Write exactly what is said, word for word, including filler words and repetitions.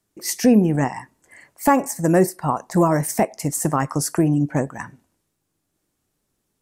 extremely rare, thanks for the most part to our effective cervical screening programme.